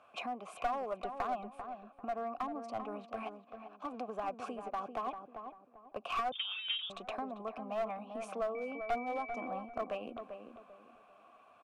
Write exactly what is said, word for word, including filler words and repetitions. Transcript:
turned a scowl of defiance, muttering almost under his breath, "I'll do as I please about that." But cowed in his determined look and manner, he slowly and reluctantly obeyed.